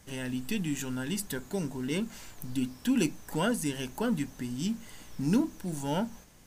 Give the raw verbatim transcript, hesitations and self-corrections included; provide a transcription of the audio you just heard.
réalité du journaliste congolais de tous les coins et recoins du pays, nous pouvons